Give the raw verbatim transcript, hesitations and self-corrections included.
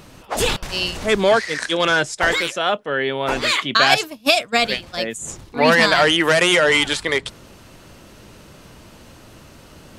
Hey Morgan, do you want to start this up, or you want to just keep asking? I've hit ready, like Morgan, times. Are you ready, or are you just gonna